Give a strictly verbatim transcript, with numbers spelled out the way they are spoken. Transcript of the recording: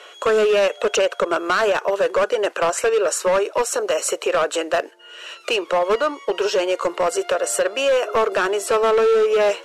koja je početkom maja ove godine proslavila svoj osamdeseti rođendan. Tim povodom Udruženje kompozitora Srbije organizovalo joj je